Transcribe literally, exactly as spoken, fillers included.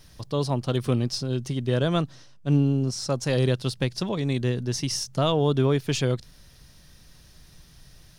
och sånt hade funnits tidigare, men, men så att säga i retrospekt så var ju ni det, det sista, och du har ju försökt